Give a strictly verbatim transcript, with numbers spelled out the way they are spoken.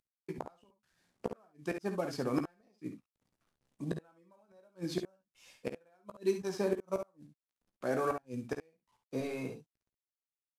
Interés en Barcelona de Messi. De la misma manera menciona el Real Madrid de Sergio Ramos, pero la gente eh,